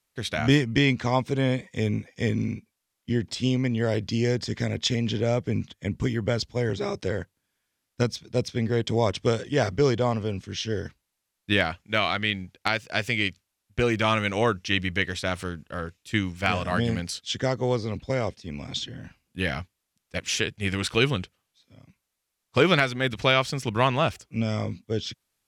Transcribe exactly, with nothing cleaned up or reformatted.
your staff. Be, being confident in in your team and your idea to kind of change it up and, and put your best players out there. That's that's been great to watch. But, yeah, Billy Donovan for sure. Yeah. No, I mean, I I think it, Billy Donovan or J B Bickerstaff are, are two valid yeah, I arguments. Mean, Chicago wasn't a playoff team last year. Yeah. That shit. Neither was Cleveland. So Cleveland hasn't made the playoffs since LeBron left. No, but